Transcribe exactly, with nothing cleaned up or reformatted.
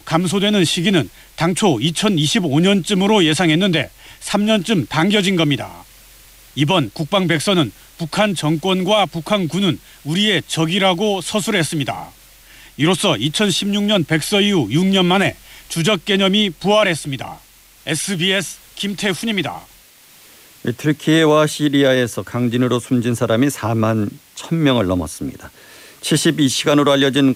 감소되는 시기는 당초 이천이십오 년쯤으로 예상했는데 삼 년쯤 당겨진 겁니다. 이번 국방백서는 북한 정권과 북한군은 우리의 적이라고 서술했습니다. 이로써 이천십육 년 백서 이후 육 년 만에 주적 개념이 부활했습니다. 에스비에스 김태훈입니다. 트르키예와 시리아에서 강진으로 숨진 사람이 사만 천 명을 넘었습니다. 칠십이 시간으로 알려진